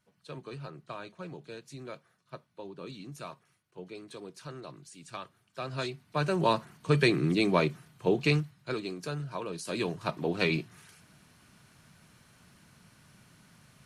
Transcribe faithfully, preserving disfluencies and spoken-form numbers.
將舉行大規模嘅戰略核部隊演習，普京將會親臨視察。但係拜登話佢並唔認為普京喺度認真考慮使用核武器。